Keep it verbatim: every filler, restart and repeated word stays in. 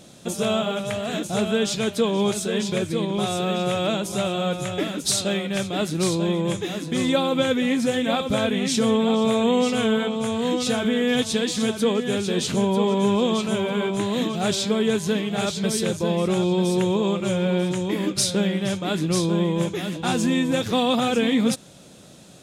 از عشق تو حسین ببین مستن حسین مظلوم بیا ببین زینب پریشونه شبیه چشم تو دلش خونه عشقای زینب مثل بارونه حسین مظلوم عزیز خواهر